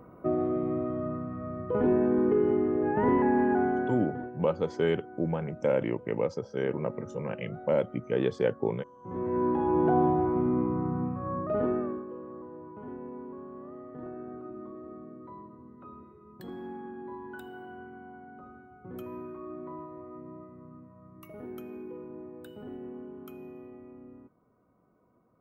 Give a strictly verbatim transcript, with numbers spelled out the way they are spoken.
Tú vas a ser humanitario, que vas a ser una persona empática, ya sea con